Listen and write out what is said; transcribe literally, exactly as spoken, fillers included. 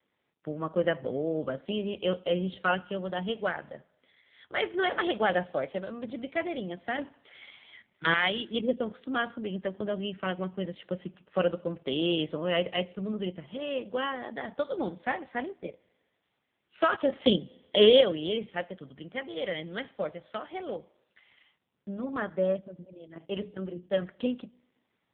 por uma coisa boba, assim, eu, a gente fala que eu vou dar reguada. Mas não é uma reguada forte, é de brincadeirinha, sabe? Aí eles estão acostumados comigo, então quando alguém fala alguma coisa, tipo assim, fora do contexto, aí, aí todo mundo grita, reguada, todo mundo, sabe? Sala inteira. Só que assim, eu e eles sabem que é tudo brincadeira, né? Não é forte, é só hello. Numa dessas, menina, eles estão gritando, quem que